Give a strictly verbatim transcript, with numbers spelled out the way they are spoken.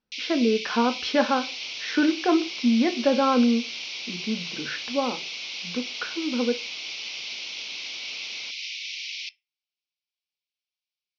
लेखाभ्यः शुल्कं कियत् ददामि इति दृष्ट्वा दुःखं भवति।